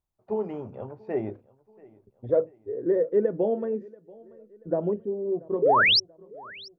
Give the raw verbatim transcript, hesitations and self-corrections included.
Tuning, eu não sei. Já, ele, é- ele é bom, mas dá muito problema.